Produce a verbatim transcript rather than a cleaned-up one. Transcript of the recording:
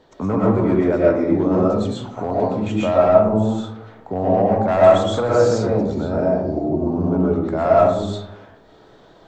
não poderia ter havido antes, porque estávamos com casos crescentes, né? O número de casos